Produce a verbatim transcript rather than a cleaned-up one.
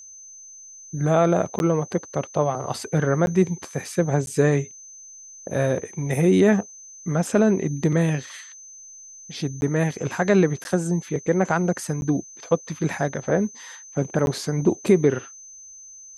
لا لا، كل ما تكتر طبعا. اصل الرماد دي انت تحسبها ازاي؟ آه ان هي مثلا الدماغ، مش الدماغ، الحاجة اللي بيتخزن فيها، كأنك عندك صندوق بتحط فيه الحاجة، فاهم؟ فانت لو الصندوق كبر